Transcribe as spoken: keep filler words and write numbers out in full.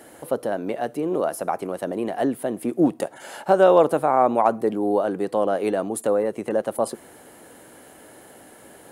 مئة وسبعة وثمانين ألفا في أوت. هذا وارتفع معدل البطالة إلى مستويات ثلاثة فاصلة